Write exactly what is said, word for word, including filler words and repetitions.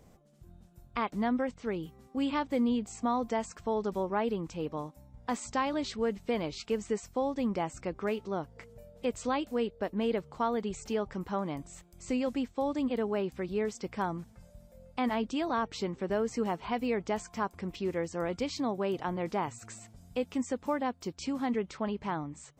At number three, we have the Need Small Desk Foldable Writing Table. A stylish wood finish gives this folding desk a great look. It's lightweight but made of quality steel components, so you'll be folding it away for years to come. An ideal option for those who have heavier desktop computers or additional weight on their desks. It can support up to two hundred twenty pounds.